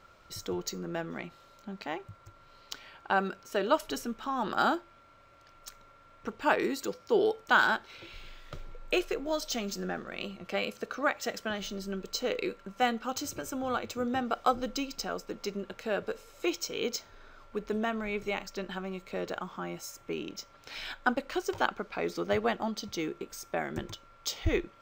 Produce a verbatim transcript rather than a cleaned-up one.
distorting the memory. Okay, um, so Loftus and Palmer proposed or thought that if it was changing the memory, okay, if the correct explanation is number two, then participants are more likely to remember other details that didn't occur but fitted with the memory of the accident having occurred at a higher speed. And because of that proposal, they went on to do experiment two.